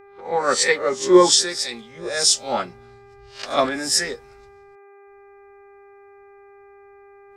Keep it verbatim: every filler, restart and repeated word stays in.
or State Road two oh six and U S one. Come in and see it.